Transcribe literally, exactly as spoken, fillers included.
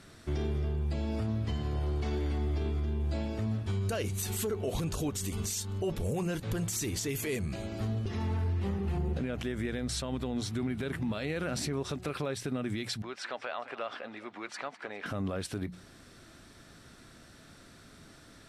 Tyd vir oggendgodsdiens op honderd punt ses F M. En die atleef weer eens saam met ons Dominee Dirk Meyer. As jy wil gaan terugluister na die weekse boodskap vir elke dag 'n nuwe boodskap, kan jy gaan luister die